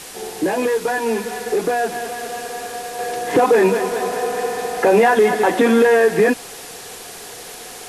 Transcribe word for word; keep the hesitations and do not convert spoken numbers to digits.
nang leban ibas saben kanyali achille din